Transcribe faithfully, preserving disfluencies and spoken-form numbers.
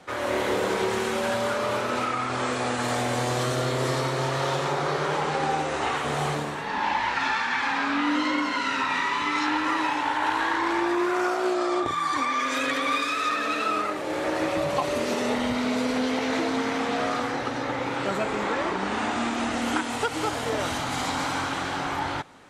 Does that mean